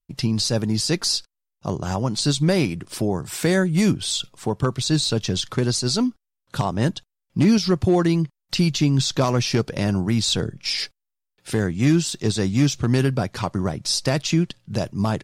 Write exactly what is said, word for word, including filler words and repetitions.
eighteen seventy-six, allowance is made for fair use for purposes such as criticism, comment, news reporting, teaching, scholarship, and research. Fair use is a use permitted by copyright statute that might